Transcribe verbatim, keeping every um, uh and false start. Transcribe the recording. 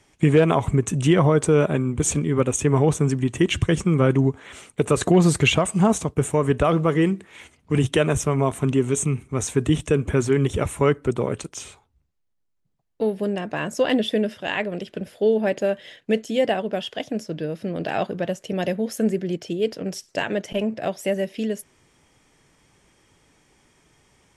Wir werden auch mit dir heute ein bisschen über das Thema Hochsensibilität sprechen, weil du etwas Großes geschaffen hast. Doch bevor wir darüber reden, würde ich gerne erstmal mal von dir wissen, was für dich denn persönlich Erfolg bedeutet. Oh, wunderbar. So eine schöne Frage und ich bin froh, heute mit dir darüber sprechen zu dürfen und auch über das Thema der Hochsensibilität und damit hängt auch sehr, sehr vieles